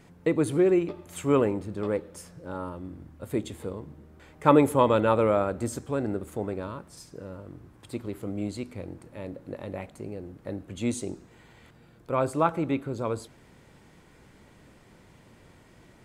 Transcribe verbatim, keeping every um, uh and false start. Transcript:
It was really thrilling to direct um, a feature film. Coming from another uh, discipline in the performing arts, um, particularly from music and, and, and acting and, and producing. But I was lucky because I was